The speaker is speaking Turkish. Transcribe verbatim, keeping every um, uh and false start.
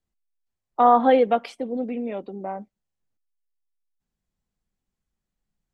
A, hayır, bak işte bunu bilmiyordum ben.